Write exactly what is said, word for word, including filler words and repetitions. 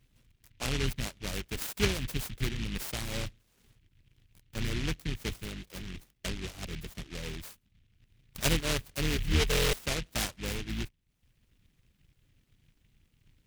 all is not right. They're still anticipating the Messiah, and they're looking for him in a lot of different ways. I don't know if any of you ever felt that way.